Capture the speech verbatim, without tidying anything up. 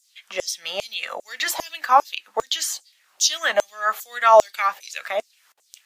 Just me and you. We're just having coffee. We're just chilling over our four dollar coffees, okay?